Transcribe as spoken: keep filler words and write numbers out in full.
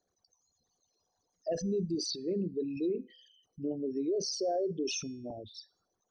Ad ten-id-isbin belli n umedyaz Saɛid U Cemɛus.